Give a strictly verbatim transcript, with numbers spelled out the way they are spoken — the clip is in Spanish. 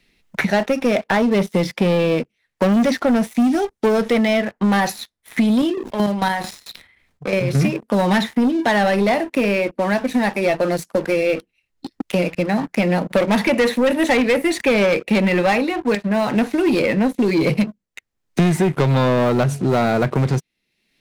Fíjate que hay veces que con un desconocido puedo tener más feeling o más, eh, uh-huh. sí, como más feeling para bailar que con una persona que ya conozco que, que, que no, que no. Por más que te esfuerces, hay veces que, que en el baile pues no, no fluye, no fluye. Sí, sí, como las, la, la conversación